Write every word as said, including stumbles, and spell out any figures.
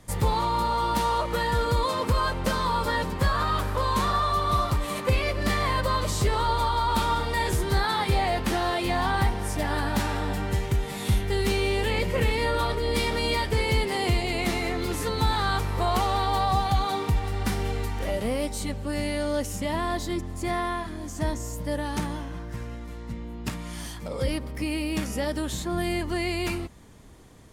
З попелу готове птахом, під небом, що не знає каяття, віри крил одним єдиним змахом. Перечепилося життя за страх, липкий, задушливий.